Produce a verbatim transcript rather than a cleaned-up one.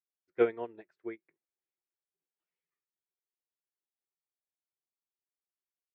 going on next week?